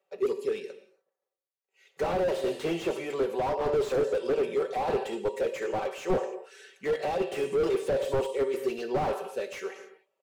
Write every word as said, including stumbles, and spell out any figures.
It'll kill you. God has an intention for you to live long on this earth, but literally your attitude will cut your life short. Your attitude really affects most everything in life. It affects your